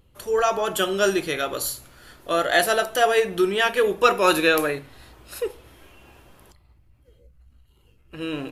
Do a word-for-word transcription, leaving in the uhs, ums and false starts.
थोड़ा बहुत जंगल दिखेगा बस, और ऐसा लगता है भाई दुनिया के ऊपर पहुंच गए हो भाई। हम्म